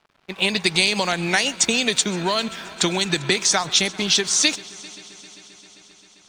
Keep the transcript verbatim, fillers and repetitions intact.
and ended the game on a nineteen to two run to win the Big South Championship. Six